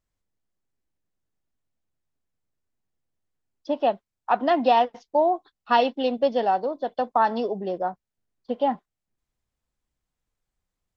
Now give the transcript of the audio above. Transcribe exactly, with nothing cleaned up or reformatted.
ठीक है। अपना गैस को हाई फ्लेम पे जला दो जब तक पानी उबलेगा। ठीक है।